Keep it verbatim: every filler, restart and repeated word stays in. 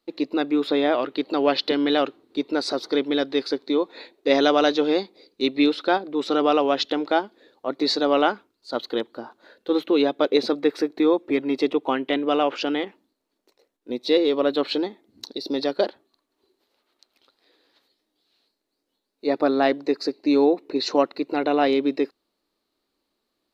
कितना व्यूज़ आया और कितना वॉच टाइम मिला और कितना सब्सक्राइब मिला देख सकती हो। पहला वाला जो है ये व्यूज़ का, दूसरा वाला वॉच टाइम का और तीसरा वाला सब्सक्राइब का। तो दोस्तों यहाँ पर ये सब देख सकती हो। फिर नीचे जो कंटेंट वाला ऑप्शन है, नीचे ये वाला जो ऑप्शन है इसमें जाकर यहाँ पर लाइव देख सकती हो। फिर शॉर्ट कितना डाला ये भी देख